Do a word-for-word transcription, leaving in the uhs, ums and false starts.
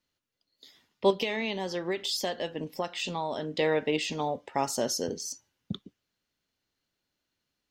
Bulgarian has a rich set of inflectional and derivational processes.